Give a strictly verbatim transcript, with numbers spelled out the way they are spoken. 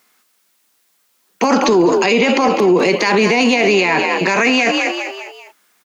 Portu, aireportu eta bidaiariak garraiatzen